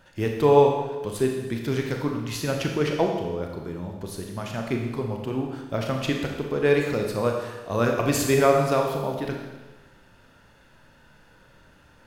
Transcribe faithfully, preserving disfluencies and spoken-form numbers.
Je to, v podstatě bych to řekl, jako když si načepuješ auto, jakoby, no, v podstatě máš nějaký výkon motoru, dáš tam čip, tak to pojede rychlejc, ale, ale abys vyhrál ten závod v tom autě, tak